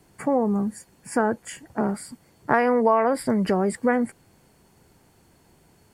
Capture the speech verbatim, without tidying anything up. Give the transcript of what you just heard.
performers such as Ian Wallace and Joyce Grenfell.